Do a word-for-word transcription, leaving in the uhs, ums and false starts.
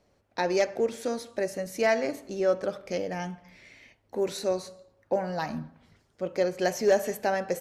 Había cursos presenciales y otros que eran cursos online, porque la ciudad se estaba empezando